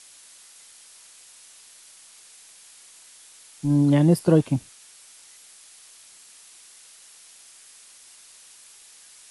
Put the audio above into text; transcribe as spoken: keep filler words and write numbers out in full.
مم، يعني سترايكنج.